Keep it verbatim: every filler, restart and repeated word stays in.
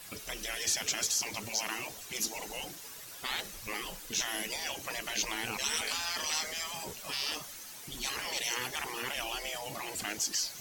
Tak deje sa časť som to pozeral v Pittsburghu. No, že nie je úplne bežné. Jágr, Lemieux, Jaromír Jágr, Mario Lemieux, Ron Francis.